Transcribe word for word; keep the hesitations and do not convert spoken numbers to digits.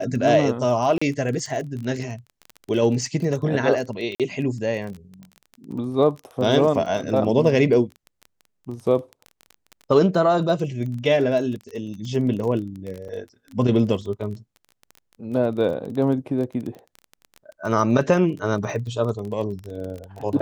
تبقى انا طالعه لي ترابيسها قد دماغها، ولو مسكتني تاكلني لا علقه. طب ايه ايه الحلو في ده يعني؟ بالظبط، فاهم؟ فاللي هو لا فالموضوع ده غريب قوي. بالظبط. طب انت رايك بقى في الرجاله بقى اللي بت... الجيم اللي هو ال- البودي بيلدرز والكلام ده؟ لا ده جامد كده كده. انا عامه انا ما بحبش ابدا بقى الموضوع ده.